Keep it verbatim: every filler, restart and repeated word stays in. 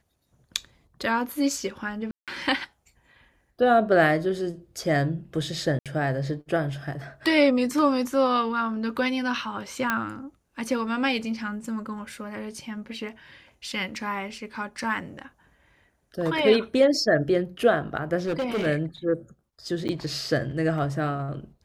只要自己喜欢就对啊，本来就是钱不是省出来的，是赚出来的。对，没错没错。哇，我们的观念都好像，而且我妈妈也经常这么跟我说，她说钱不是省出来，是靠赚的。对，可以边省边赚吧，但是不能就就是一直省，那个好像